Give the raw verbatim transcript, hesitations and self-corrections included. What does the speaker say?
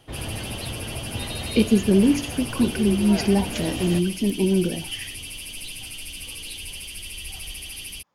It is the least frequently used letter in written English.